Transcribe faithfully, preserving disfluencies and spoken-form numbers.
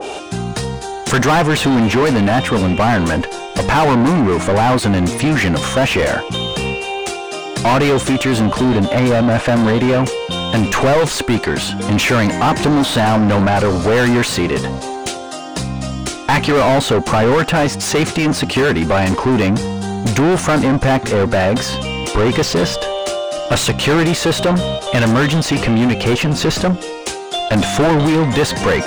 For drivers who enjoy the natural environment, a power moonroof allows an infusion of fresh air. Audio features include an A M F M radio and twelve speakers, ensuring optimal sound no matter where you're seated. Acura also prioritized safety and security by including dual front impact airbags, brake assist, a security system, an emergency communication system, and four-wheel disc brakes